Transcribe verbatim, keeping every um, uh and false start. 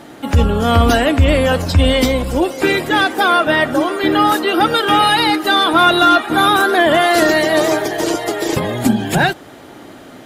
आवेंगे अच्छे ऊपी जाता वे डोमिनोज हम रोए जहाँ लाता ने